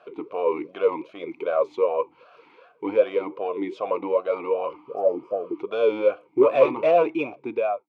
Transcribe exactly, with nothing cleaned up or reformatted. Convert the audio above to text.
ute på grunt fint gräs och, och härjar på midsommardagar och, och allt sånt. Det är, är, är inte det